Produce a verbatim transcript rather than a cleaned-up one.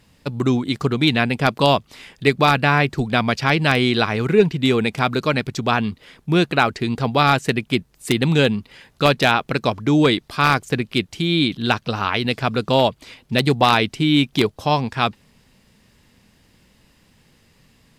Blue Economy นั้นนะครับก็เรียกว่าได้ถูกนำมาใช้ในหลายเรื่องทีเดียวนะครับแล้วก็ในปัจจุบันเมื่อกล่าวถึงคำว่าเศรษฐกิจสีน้ำเงินก็จะประกอบด้วยภาคเศรษฐกิจที่หลากหลายนะครับแล้วก็นโยบายที่เกี่ยวข้องครับ